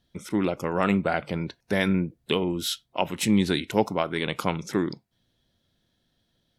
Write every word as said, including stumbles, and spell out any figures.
through like a running back, and then those opportunities that you talk about, they're going to come through.